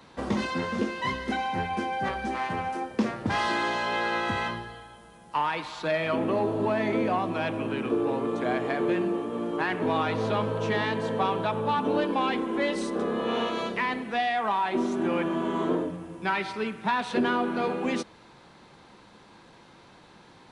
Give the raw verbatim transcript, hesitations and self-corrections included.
I sailed away on that little boat to heaven, and by some chance found a bottle in my fist, and there I stood, nicely passing out the whiskey.